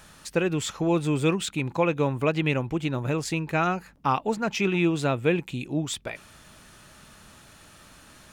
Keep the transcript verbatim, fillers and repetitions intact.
v stredu schôdzu s ruským kolegom Vladimírom Putinom v Helsinkách a označili ju za veľký úspech.